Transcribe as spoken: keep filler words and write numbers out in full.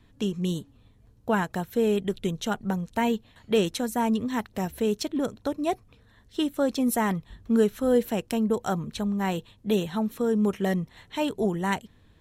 tỉ mỉ. Quả cà phê được tuyển chọn bằng tay để cho ra những hạt cà phê chất lượng tốt nhất. Khi phơi trên giàn, người phơi phải canh độ ẩm trong ngày để hong phơi một lần hay ủ lại.